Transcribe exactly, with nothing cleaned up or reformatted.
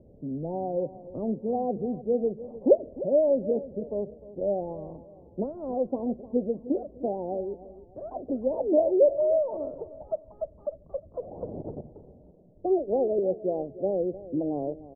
No, I'm glad he did it. Who cares if people stare? Now, thanks to the tooth fairy, I'll be a millionaire. Don't worry if you're very small.